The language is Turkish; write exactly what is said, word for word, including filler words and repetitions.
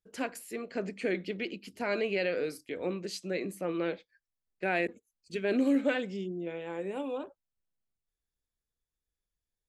Taksim, Kadıköy gibi iki tane yere özgü. Onun dışında insanlar gayet sıkıcı ve normal giyiniyor yani ama